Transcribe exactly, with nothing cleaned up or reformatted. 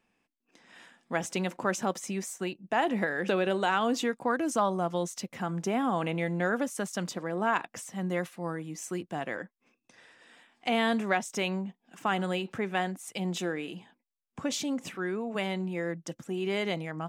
Resting, of course, helps you sleep better. So it allows your cortisol levels to come down and your nervous system to relax, and therefore you sleep better. And resting, finally, prevents injury. Pushing through when you're depleted and your